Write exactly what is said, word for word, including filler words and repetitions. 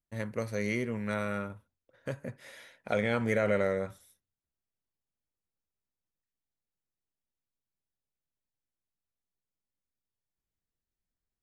ejemplo a seguir, una alguien admirable, la verdad.